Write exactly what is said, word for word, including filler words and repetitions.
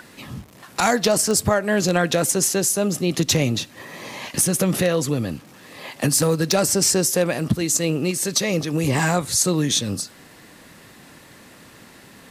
Our justice partners and our justice systems need to change. The system fails women. And so the justice system and policing needs to change, and we have solutions.